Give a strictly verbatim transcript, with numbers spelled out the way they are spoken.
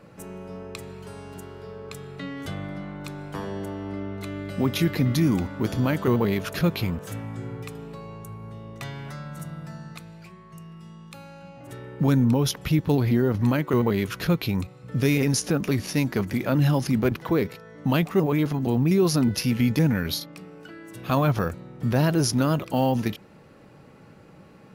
What you can do with microwave cooking. When most people hear of microwave cooking, they instantly think of the unhealthy but quick, microwavable meals and T V dinners. However, that is not all that